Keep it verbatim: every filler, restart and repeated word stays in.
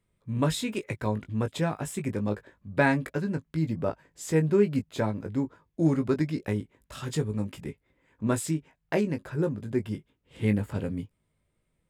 ꯃꯁꯤꯒꯤ ꯑꯦꯀꯥꯎꯟꯠ ꯃꯆꯥ ꯑꯁꯤꯒꯤꯗꯃꯛ ꯕꯦꯡꯛ ꯑꯗꯨꯅ ꯄꯤꯔꯤꯕ ꯁꯦꯟꯗꯣꯏꯒꯤ ꯆꯥꯡ ꯑꯗꯨ ꯎꯔꯨꯕꯗꯒꯤ ꯑꯩ ꯊꯥꯖꯕ ꯉꯝꯈꯤꯗꯦ ꯫ ꯃꯁꯤ ꯑꯩꯅ ꯈꯜꯂꯝꯕꯗꯨꯗꯒꯤ ꯍꯦꯟꯅ ꯐꯔꯝꯃꯤ ꯫